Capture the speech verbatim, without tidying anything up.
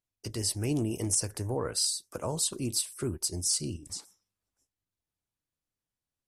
It is mainly insectivorous, but also eats fruits and seeds.